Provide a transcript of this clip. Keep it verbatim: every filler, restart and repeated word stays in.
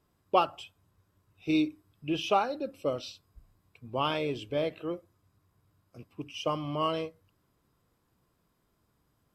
But he decided first to buy his bakery and put some money